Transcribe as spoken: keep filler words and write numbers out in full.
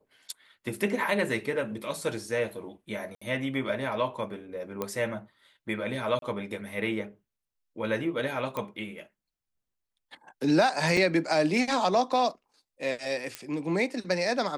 تفتكر حاجة زي كده بتأثر ازاي يا طارق؟ يعني هي دي بيبقى ليها علاقة بال... بالوسامة، بيبقى ليها علاقة بالجماهيرية، ولا دي بيبقى ليها علاقة بإيه يعني؟ لا، هي بيبقى ليها علاقة آه، في نجومية البني آدم